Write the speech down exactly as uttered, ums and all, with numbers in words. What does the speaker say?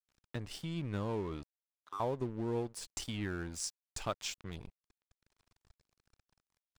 and he knows how the world's tears touched me.